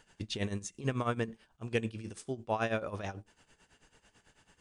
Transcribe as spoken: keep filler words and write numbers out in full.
with Jennings. In a moment, I'm going to give you the full bio of our